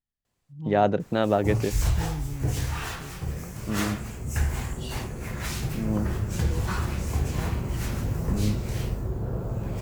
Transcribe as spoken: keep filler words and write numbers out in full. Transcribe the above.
हम्म याद रखना अब आगे से। हम्म हम्म, हम्म, हम्म, हम्म।